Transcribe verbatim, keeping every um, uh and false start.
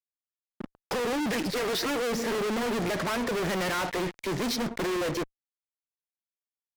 Корунди є важливою сировиною для квантових генераторів, фізичних приладів,